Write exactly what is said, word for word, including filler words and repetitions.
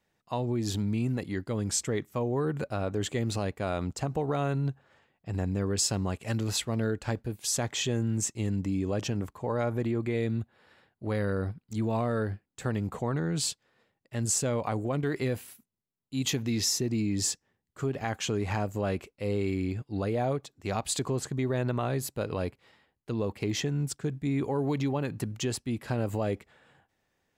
always mean that you're going straight forward. Uh, there's games like um, Temple Run, and then there was some like Endless Runner type of sections in the Legend of Korra video game where you are turning corners. And so I wonder if each of these cities could actually have like a layout. The obstacles could be randomized, but like the locations could be, or would you want it to just be kind of like